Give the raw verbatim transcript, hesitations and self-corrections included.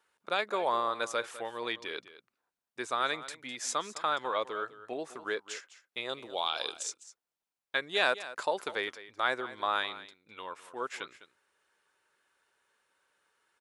But I go on as I formerly did, designing to be some time or other both rich and wise, and yet cultivate neither mind nor fortune.